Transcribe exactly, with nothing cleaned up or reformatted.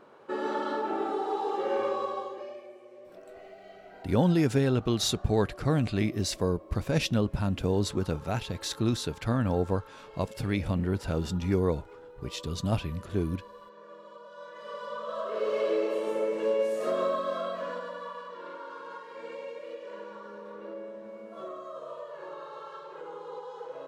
The only available support currently is for professional pantos with a V A T exclusive turnover of three hundred thousand euro, which does not include